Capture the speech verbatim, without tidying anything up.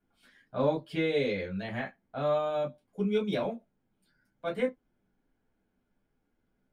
โอเคนะฮะเอ่อคุณเหมียวเหมียวประเทศ